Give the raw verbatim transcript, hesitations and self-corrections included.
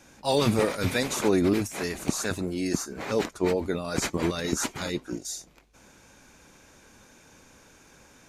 Oliver eventually lived there for seven years and helped to organize Malay's papers.